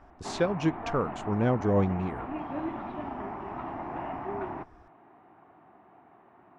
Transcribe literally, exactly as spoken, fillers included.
The Seljuk Turks were now drawing near.